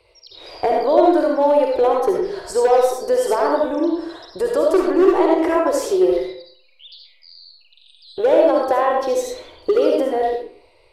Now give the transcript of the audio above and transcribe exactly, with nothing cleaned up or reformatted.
En wondermooie planten, zoals de zwanenbloem, de dotterbloem en een krabbescheer. Wij lantaarntjes leefden er